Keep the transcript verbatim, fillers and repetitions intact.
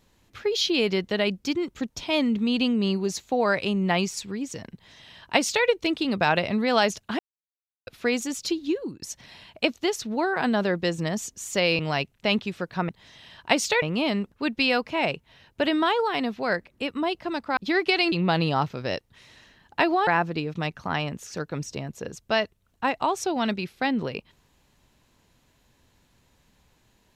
appreciated that I didn't pretend meeting me was for a nice reason. I started thinking about it and realized I what phrases to use. If this were another business, saying like, thank you for coming, I started in would be okay. But in my line of work, it might come across, you're getting money off of it. I want the gravity of my clients' circumstances, but I also want to be friendly.